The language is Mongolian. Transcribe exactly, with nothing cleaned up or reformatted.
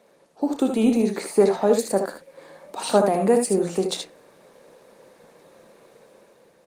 Хүүхдүүд ир иргэлээр хоёр цаг болоход ангиа цэвэрлэж